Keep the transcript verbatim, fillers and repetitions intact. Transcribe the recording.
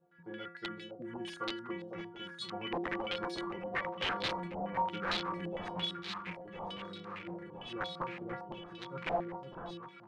uvnitř z pohledu permanence